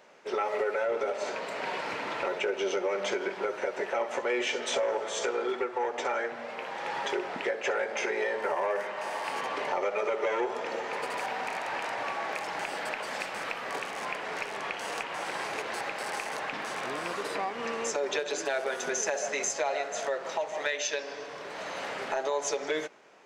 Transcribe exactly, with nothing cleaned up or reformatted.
Longer now that our judges are going to look at the confirmation, so still a little bit more time to get your entry in or have another go. So judges now going to assess these stallions for confirmation and also movement.